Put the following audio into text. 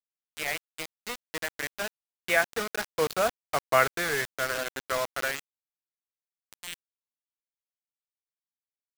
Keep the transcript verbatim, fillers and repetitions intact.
Y hay gente de la empresa que hace otras cosas aparte de estar de trabajar ahí.